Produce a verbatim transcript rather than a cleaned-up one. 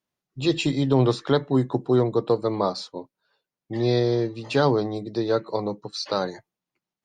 Dzieci idą do sklepu i kupują gotowe masło. Nie widziały nigdy, jak ono powstaje.